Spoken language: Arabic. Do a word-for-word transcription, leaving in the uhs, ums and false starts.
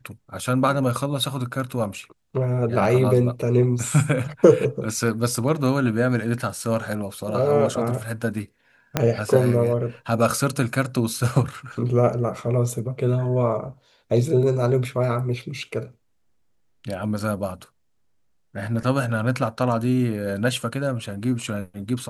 عشان بعد ما يخلص اخد الكارت وامشي. آه، يعني لعيب خلاص بقى. انت نمس. بس بس برضه هو اللي بيعمل ايديت على الصور حلوه بصراحه، هو آه شاطر في آه الحته دي. بس هيحكمنا برضه. هبقى خسرت الكارت والصور. لا لا خلاص، يبقى كده هو هيزلنا عليهم شوية يا عم، مش مشكلة. يا عم زي بعضه. احنا طب احنا هنطلع الطلعه دي ناشفه كده، مش هنجيب مش هنجيب